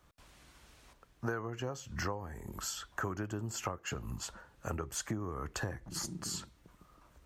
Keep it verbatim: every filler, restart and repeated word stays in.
There were just drawings, coded instructions, and obscure texts.